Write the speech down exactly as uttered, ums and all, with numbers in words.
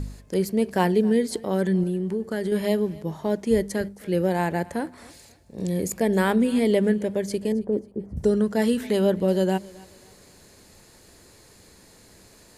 तो इसमें काली मिर्च और नींबू का जो है वो बहुत ही अच्छा फ्लेवर आ रहा था। इसका नाम ही है लेमन पेपर चिकन, तो दोनों का ही फ्लेवर बहुत ज़्यादा